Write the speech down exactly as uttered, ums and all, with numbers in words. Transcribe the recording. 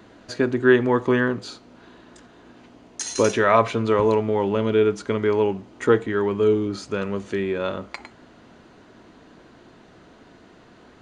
to create more clearance, but your options are a little more limited. It's going to be a little trickier with those than with the uh,